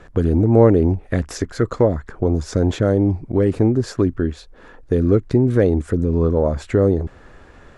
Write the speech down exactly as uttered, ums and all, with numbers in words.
But in the morning, at six o'clock, when the sunshine wakened the sleepers, they looked in vain for the little Australian.